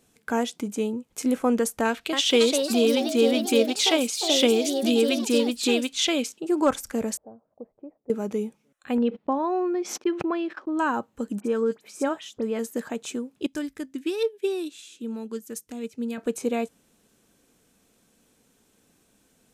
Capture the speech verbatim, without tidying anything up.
каждый день. Телефон доставки шесть девять девять девять шесть шесть девять девять девять шесть. Югорская роса. Вкус чистой воды. Они полностью в моих лапах делают все, что я захочу. И только две вещи могут заставить меня потерять